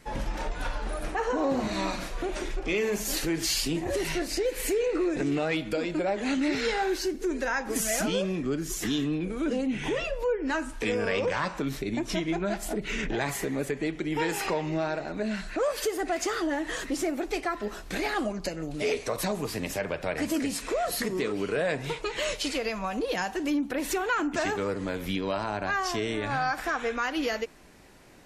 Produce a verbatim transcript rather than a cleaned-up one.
În sfârșit. În sfârșit, singur. Noi doi, draga mea. Eu și tu, dragul meu. Singur, singur. În cuibul nostru. În regatul fericirii noastre. Lasă-mă să te privesc, comoara mea. Uf, ce zăpăceală. Mi se învârte capul. Prea multă lume. Ei, toți au vrut să ne sărbătorească. Câte discursuri. Câte urări. Și ceremonia atât de impresionantă. Și de urmă vioara aceea. Ah, Ave Maria de...